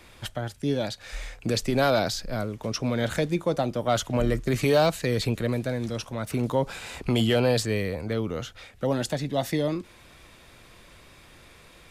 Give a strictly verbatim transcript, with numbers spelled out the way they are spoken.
Las partidas destinadas al consumo energético, tanto gas como electricidad, eh, se incrementan en dos coma cinco millones de, de euros. Pero bueno, esta situación